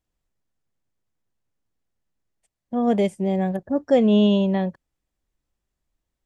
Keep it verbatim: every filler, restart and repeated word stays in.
そうですね。なんか特になんか